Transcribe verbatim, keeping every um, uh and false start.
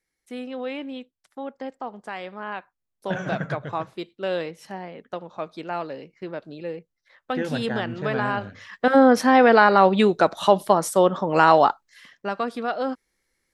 จริงอุ้ยอันนี้พูดได้ตรงใจมากตรงแบบกับความฟิตเลยใช่ตรงกับความคิดเราเลยคือแบบนี้เลยบางทีเชื่อเหมือนเหมือนกันใช่ไหมเวลาเออใช่เวลาเราอยู่กับคอมฟอร์ z โซนของเราอ่ะเราก็คิดว่าเออ